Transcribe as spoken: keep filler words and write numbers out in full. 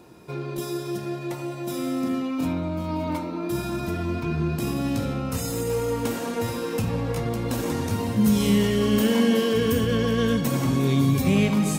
Nhớ người em